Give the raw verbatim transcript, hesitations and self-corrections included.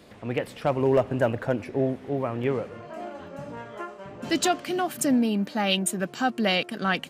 And we get to travel all up and down the country, all, all around Europe. The job can often mean playing to the public, like